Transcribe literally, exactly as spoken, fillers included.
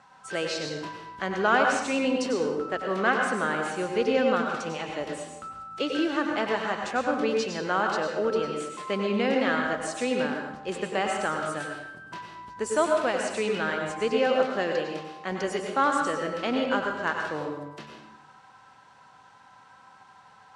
and live streaming tool that will maximize your video marketing efforts. If you have ever had trouble reaching a larger audience, then you know now that Streamr is the best answer. The software streamlines video uploading and does it faster than any other platform.